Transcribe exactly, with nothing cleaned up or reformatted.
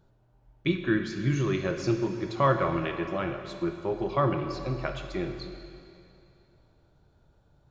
Beat groups usually had simple guitar-dominated lineups with vocal harmonies and catchy tunes.